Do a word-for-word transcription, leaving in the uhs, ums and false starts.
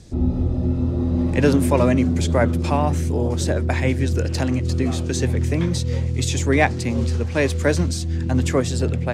It doesn't follow any prescribed path or set of behaviours that are telling it to do specific things. It's just reacting to the player's presence and the choices that the player